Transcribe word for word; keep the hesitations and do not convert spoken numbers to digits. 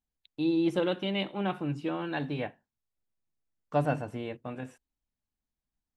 y solo tiene una función al día, cosas así. Entonces,